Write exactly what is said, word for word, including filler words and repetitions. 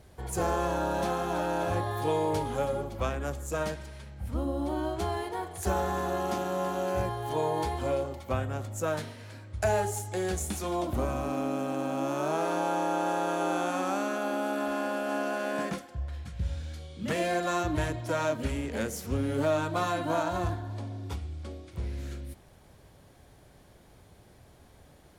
Zeit, frohe Weihnachtszeit, frohe Weihnachtszeit, frohe Weihnachtszeit, es ist soweit. Mehr Lametta, wie es früher mal war.